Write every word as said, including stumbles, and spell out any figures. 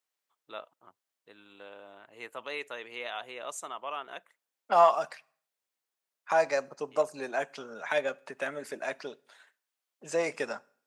لأ، ال هي طَب إيه طيب هي هي أصلًا عبارة عن أكل؟ آه أكل. حاجة ي بتضّاف للأكل، حاجة بتتعمل في الأكل، زي كده.